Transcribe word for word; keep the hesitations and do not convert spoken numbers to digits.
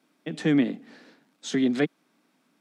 it to me. So you invite